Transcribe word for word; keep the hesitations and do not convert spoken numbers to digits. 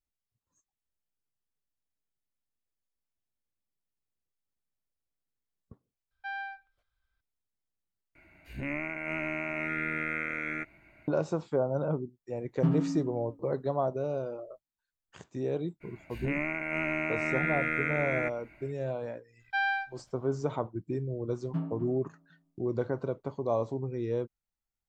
للأسف يعني أنا يعني كان نفسي يبقى موضوع الجامعة ده اختياري والحضور، بس احنا عندنا الدنيا يعني مستفزة حبتين ولازم حضور، ودكاترة بتاخد على طول غياب.